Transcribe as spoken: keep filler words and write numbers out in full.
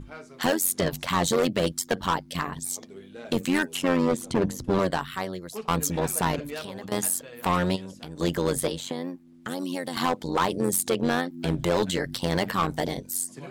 host of Casually Baked the podcast. If you're curious to explore the highly responsible side of cannabis, farming, and legalization, I'm here to help lighten the stigma and build your canna confidence.